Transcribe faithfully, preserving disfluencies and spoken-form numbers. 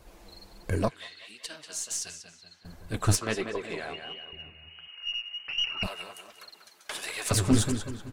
Block Heater? Was ist das denn? Eine Kosmetik, okay, ja. Was Cooles.